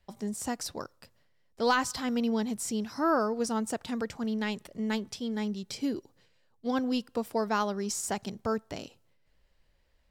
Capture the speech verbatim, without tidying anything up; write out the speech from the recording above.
in sex work. The last time anyone had seen her was on September twenty-ninth, nineteen ninety-two, one week before Valerie's second birthday.